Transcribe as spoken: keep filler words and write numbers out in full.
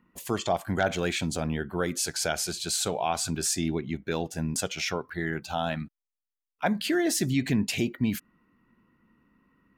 First off, congratulations on your great success. It's just so awesome to see what you've built in such a short period of time. I'm curious if you can take me